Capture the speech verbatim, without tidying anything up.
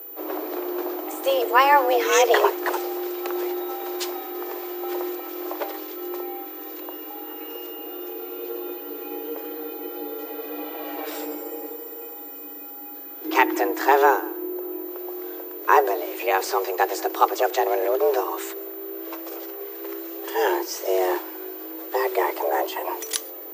Steve, why are we hiding? Captain Trevor, I believe you have something that is the property of General Ludendorff. Oh, it's the uh, bad guy convention.